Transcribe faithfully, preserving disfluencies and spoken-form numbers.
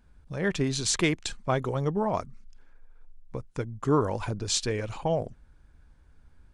Laertes escaped by going abroad, but the girl had to stay at home.